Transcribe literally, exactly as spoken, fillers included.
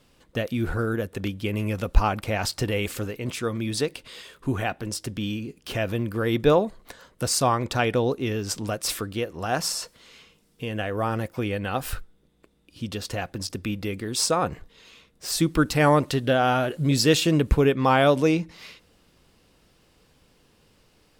that you heard at the beginning of the podcast today for the intro music, who happens to be Kevin Graybill. The song title is Let's Forget Less, and ironically enough, he just happens to be Digger's son. Super talented uh, musician, to put it mildly.